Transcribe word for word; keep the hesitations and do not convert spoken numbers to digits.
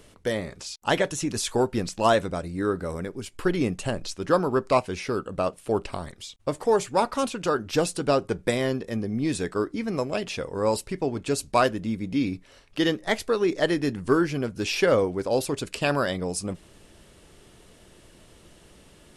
bands. I got to see the Scorpions live about a year ago, and it was pretty intense. The drummer ripped off his shirt about four times. Of course, rock concerts aren't just about the band and the music, or even the light show, or else people would just buy the D V D, get an expertly edited version of the show with all sorts of camera angles and a